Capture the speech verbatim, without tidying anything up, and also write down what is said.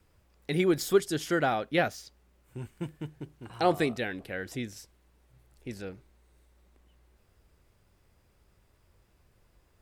and he would switch the shirt out. Yes. I don't think Darren cares. He's he's a